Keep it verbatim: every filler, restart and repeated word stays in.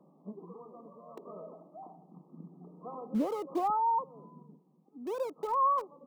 Get it, Chad! Get it, Chad!